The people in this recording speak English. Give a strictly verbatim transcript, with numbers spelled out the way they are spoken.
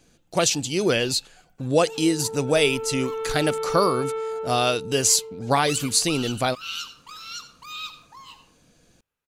question to you is, what is the way to kind of curve uh, this rise we've seen in violence?